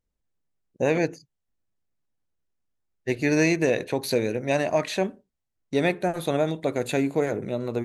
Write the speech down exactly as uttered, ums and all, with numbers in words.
Evet. Çekirdeği de çok severim. Yani akşam yemekten sonra ben mutlaka çayı koyarım. Yanına da